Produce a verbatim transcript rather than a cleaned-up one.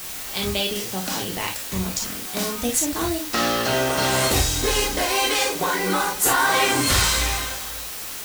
And maybe they'll call you back one more time. And thanks for calling. Me, baby, one more time.